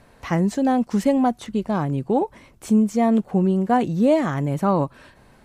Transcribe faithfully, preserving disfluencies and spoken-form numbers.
단순한 구색 맞추기가 아니고 진지한 고민과 이해 안에서